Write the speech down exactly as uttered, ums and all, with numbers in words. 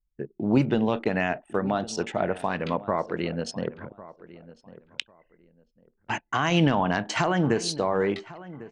we've been looking at for months to try to find him a property in this neighborhood. But I know, and I'm telling this story